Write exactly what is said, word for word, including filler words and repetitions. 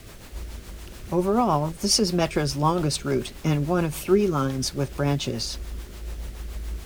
Overall, this is Metra's longest route and one of three lines with branches.